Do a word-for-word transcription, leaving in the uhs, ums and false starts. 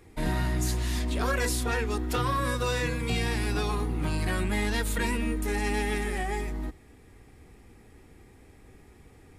Yo resuelvo todo el miedo, mírame de frente.